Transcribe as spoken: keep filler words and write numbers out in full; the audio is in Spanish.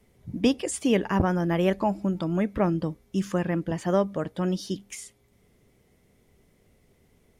Big Steel abandonaría el conjunto muy pronto y fue reemplazado por Tony Hicks.